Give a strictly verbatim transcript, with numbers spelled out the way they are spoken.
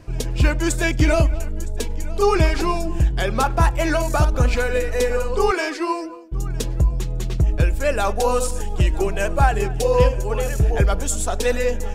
J'ai plus ces kilos tous les jours. Elle m'a pas hello bas quand je l'ai hello tous les jours. Elle fait la grosse qui connaît pas les pros. Elle m'a vu sur sa télé.